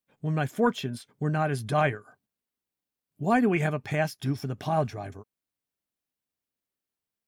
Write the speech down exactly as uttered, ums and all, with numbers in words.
when my fortunes were not as dire. Why do we have a past due for the pile driver?